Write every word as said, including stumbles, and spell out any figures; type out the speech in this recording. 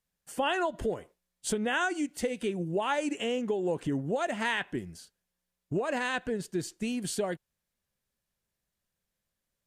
Final point. So now you take a wide-angle look here. What happens? What happens to Steve Sarkisian?